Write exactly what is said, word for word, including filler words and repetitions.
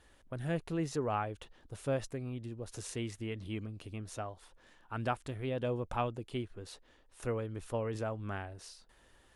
When Hercules arrived, the first thing he did was to seize the Inhuman King himself, and after he had overpowered the keepers, threw him before his own mares.